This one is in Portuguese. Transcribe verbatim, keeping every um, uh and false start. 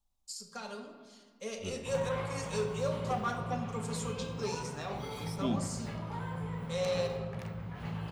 Caramba, é, é, é, é eu, eu trabalho como professor de inglês, né? Então, Sim. assim, é,